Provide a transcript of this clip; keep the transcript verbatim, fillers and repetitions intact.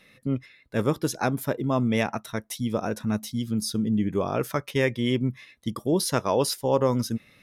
Da wird es einfach immer mehr attraktive Alternativen zum Individualverkehr geben. Die große Herausforderung sind